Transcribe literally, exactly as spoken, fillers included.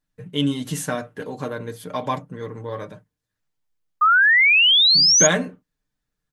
En iyi iki saatte o kadar net. sü- Abartmıyorum bu arada. Ben